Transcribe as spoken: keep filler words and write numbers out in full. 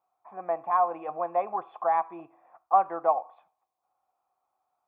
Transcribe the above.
to the mentality of when they were scrappy underdogs.